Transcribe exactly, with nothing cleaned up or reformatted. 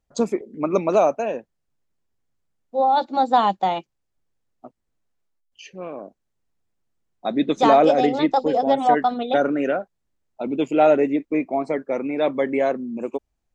अच्छा फिर मतलब मजा आता है। बहुत मजा आता है। अच्छा। अभी तो फिलहाल जाके देखना अरिजीत कोई कभी अगर कॉन्सर्ट मौका मिले। कर नहीं रहा। अभी तो फिलहाल अरिजीत कोई कॉन्सर्ट कर नहीं रहा, बट यार मेरे को